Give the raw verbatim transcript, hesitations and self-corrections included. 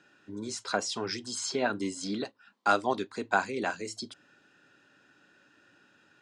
L'administration judiciaire des îles avant de préparer la restitution.